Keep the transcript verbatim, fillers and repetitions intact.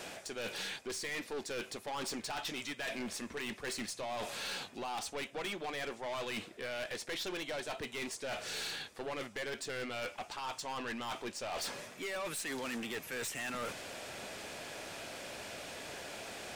to the, the Sandful to, to find some touch, and he did that in some pretty impressive style last week. What do you want out of Riley, uh, especially when he goes up against, uh, for want of a better term, a, a part-timer in Mark Blicavs? Yeah, obviously we want him to get first hand on it.